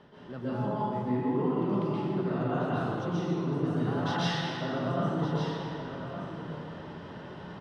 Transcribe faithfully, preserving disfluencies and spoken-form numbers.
לבוא ולא תקיעים את הקבלה, החודשים שלי קוראים לזה רעש, והדבר הזה